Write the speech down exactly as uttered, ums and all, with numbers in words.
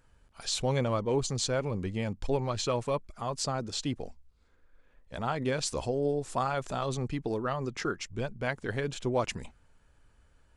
I swung into my bosun's saddle and began pulling myself up outside the steeple. And I guess the whole five thousand people around the church bent back their heads to watch me.